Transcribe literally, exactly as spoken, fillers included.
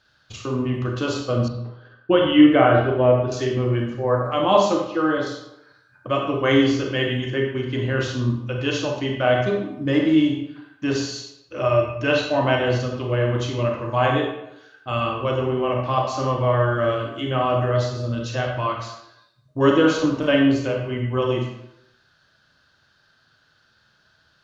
for new participants, what you guys would love to see moving forward. I'm also curious about the ways that maybe you think we can hear some additional feedback. Maybe this uh, this format isn't the way in which you want to provide it, uh, whether we want to pop some of our uh, email addresses in the chat box. Were there some things that we really